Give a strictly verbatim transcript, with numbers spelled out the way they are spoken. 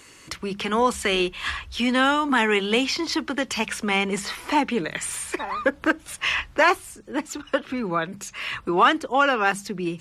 We can all say, you know, my relationship with the tax man is fabulous. that's, that's that's what we want. We want all of us to be